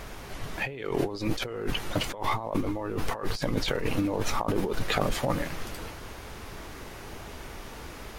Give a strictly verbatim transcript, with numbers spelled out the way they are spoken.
Hale was interred at Valhalla Memorial Park Cemetery in North Hollywood, California.